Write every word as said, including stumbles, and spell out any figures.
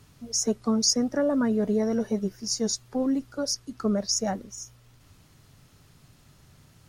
Se concentra la mayoría de los edificios públicos y comerciales.